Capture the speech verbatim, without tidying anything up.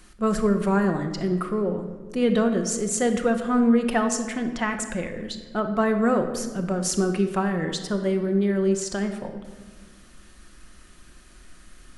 Both were violent and cruel. Theodotus is said to have hung recalcitrant taxpayers up by ropes above smoky fires till they were nearly stifled.